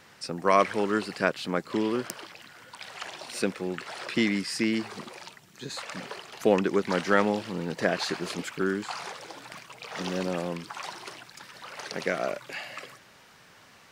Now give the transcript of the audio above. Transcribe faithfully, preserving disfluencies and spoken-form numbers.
Some rod holders attached to my cooler. Simple P V C. Just formed it with my Dremel and then attached it with some screws. And then um, I got